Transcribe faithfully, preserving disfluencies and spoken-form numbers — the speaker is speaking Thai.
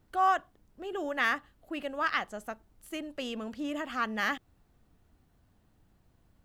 ก็ไม่รู้นะคุยกันว่าอาจจะสักสิ้นปีมึงพี่ถ้าทันนะ